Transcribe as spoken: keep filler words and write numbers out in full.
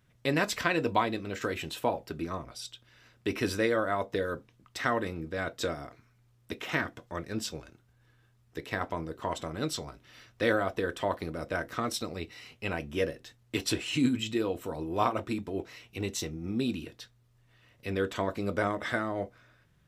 And that's kind of the Biden administration's fault, to be honest, because they are out there touting that uh, the cap on insulin, the cap on the cost on insulin, they are out there talking about that constantly, and I get it. It's a huge deal for a lot of people, and it's immediate. And they're talking about how